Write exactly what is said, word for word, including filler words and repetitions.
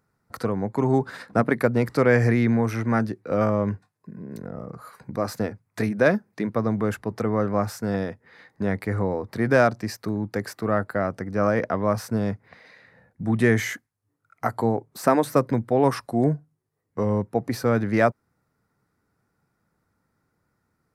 ktorom okruhu. Napríklad niektoré hry môžeš mať uh, vlastne tri dé, tým pádom budeš potrebovať vlastne nejakého tri dé artistu, texturáka a tak ďalej a vlastne budeš ako samostatnú položku uh, popisovať viac